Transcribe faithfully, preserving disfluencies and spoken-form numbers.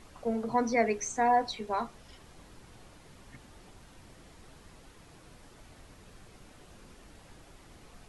qu'on grandit avec ça, tu vois.